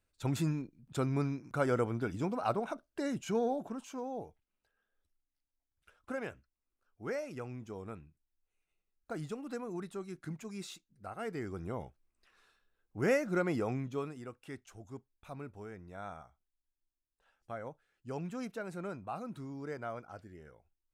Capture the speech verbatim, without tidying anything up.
정신 전문가 여러분들, 이 정도면 아동학대죠. 그렇죠. 그러면 왜 영조는, 그러니까 이 정도 되면 우리 쪽이 금쪽이 시, 나가야 되거든요. 왜 그러면 영조는 이렇게 조급함을 보였냐. 봐요. 영조 입장에서는 마흔둘에 낳은 아들이에요.